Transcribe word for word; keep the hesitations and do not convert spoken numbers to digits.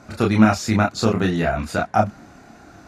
di massima sorveglianza.